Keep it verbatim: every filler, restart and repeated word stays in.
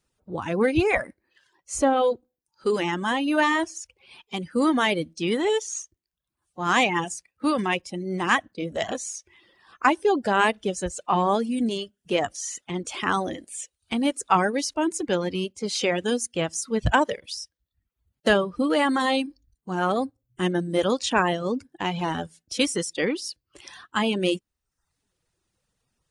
why we're here. So who am I, you ask? And who am I to do this? Well, I ask, who am I to not do this? I feel God gives us all unique gifts and talents, and it's our responsibility to share those gifts with others. So who am I? Well, I'm a middle child. I have two sisters. I am a